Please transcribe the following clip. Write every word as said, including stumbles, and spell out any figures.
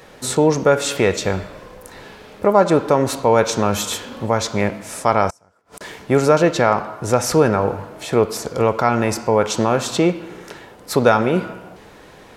służbę w świecie. Prowadził tą społeczność właśnie w Farasach. Już za życia zasłynął wśród lokalnej społeczności cudami,